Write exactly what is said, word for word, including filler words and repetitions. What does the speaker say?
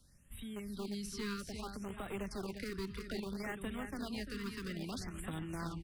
في إندونيسيا تحاكم الطائرة الركاب تقل مئة وثمانية وثمانين شخصا.